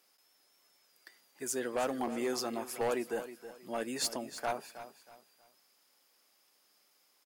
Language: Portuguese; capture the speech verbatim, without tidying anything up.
Reservar uma mesa na Flórida no Ariston Cafe.